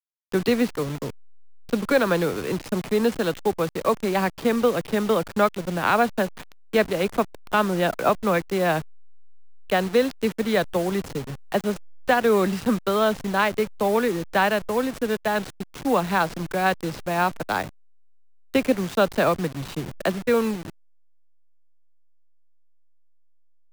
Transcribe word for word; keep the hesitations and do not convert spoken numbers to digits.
Det er jo det, vi skal undgå. Så begynder man jo som kvinde selv at tro på at sige, okay, jeg har kæmpet og kæmpet og knoklet på den her arbejdsplads. Jeg bliver ikke forfremmet, jeg opnår ikke det, jeg gerne vil. Det er, fordi jeg er dårlig til det. Altså, der er det jo ligesom bedre at sige, nej, det er ikke dårligt. Det er dig, der er dårlig til det. Der er en struktur her, som gør, at det er sværere for dig. Det kan du så tage op med din chef. Altså, det er jo en